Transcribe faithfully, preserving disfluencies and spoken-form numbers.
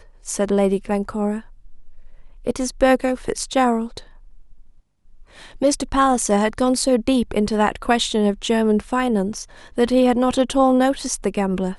said Lady Glencora. "It is Burgo Fitzgerald." Mister Palliser had gone so deep into that question of German finance that he had not at all noticed the gambler.